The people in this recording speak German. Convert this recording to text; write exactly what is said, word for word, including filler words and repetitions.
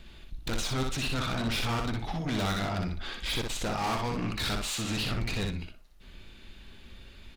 Das hört sich nach einem Schaden im Kugellager an, schätzte Aaron und kratzte sich am Kinn.